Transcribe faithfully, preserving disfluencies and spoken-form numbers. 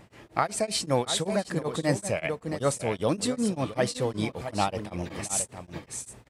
愛西市の小学ろくねん生およそよんじゅうにんを対象に行われたものです。